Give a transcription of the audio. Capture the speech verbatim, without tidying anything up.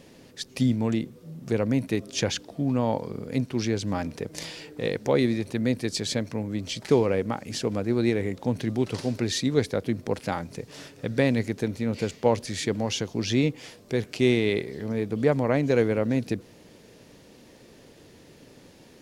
stimoli veramente ciascuno entusiasmante. Eh, poi evidentemente c'è sempre un vincitore, ma insomma devo dire che il contributo complessivo è stato importante. È bene che Trentino Trasporti sia mossa così, perché eh, dobbiamo rendere veramente